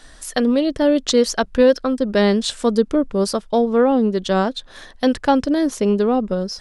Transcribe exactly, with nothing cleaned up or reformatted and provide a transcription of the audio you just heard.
and military chiefs appeared on the bench for the purpose of overawing the judge and countenancing the robbers.